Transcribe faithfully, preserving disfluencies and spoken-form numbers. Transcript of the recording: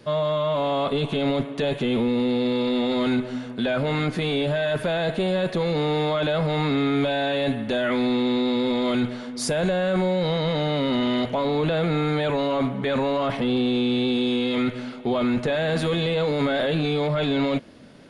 الارائك متكئون لهم فيها فاكهة ولهم ما يدعون سلام قولا من رب رحيم وامتازوا اليوم أيها المجرمون